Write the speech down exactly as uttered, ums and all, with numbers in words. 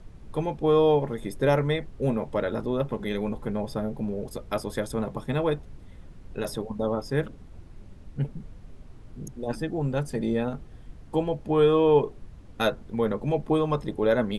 ¿Cómo puedo registrarme? Uno, para las dudas, porque hay algunos que no saben cómo usa- asociarse a una página web. La segunda va a ser, ujú, la segunda sería, ¿cómo puedo, ah, bueno, cómo puedo matricular a mi